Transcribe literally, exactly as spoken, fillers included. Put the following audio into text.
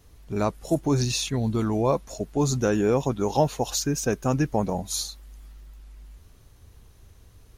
La proposition de loi propose d'ailleurs de renforcer cette indépendance.